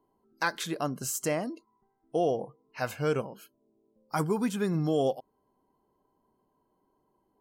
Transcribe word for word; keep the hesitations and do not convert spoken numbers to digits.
actually understand or have heard of. I will be doing more